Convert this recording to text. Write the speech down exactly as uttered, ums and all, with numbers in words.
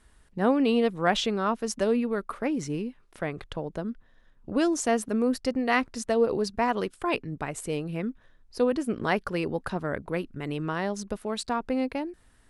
No need of rushing off as though you were crazy, Frank told them. Will says the moose didn't act as though it was badly frightened by seeing him, so it isn't likely it will cover a great many miles before stopping again.